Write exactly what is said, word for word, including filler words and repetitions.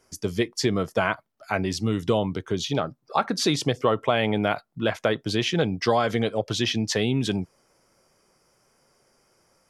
the victim of that and is moved on because, you know, I could see Smith Rowe playing in that left eight position and driving at opposition teams and